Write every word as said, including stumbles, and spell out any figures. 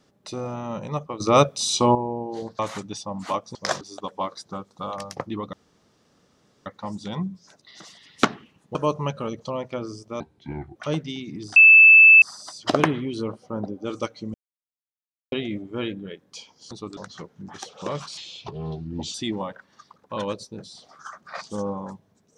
uh, enough of that. So start with this unboxing. So this is the box that uh, debugger comes in. What about Microelectronica is that I D E is very user friendly. Their document very very great. So let's open this box. Um, we'll see why. Oh, what's this? So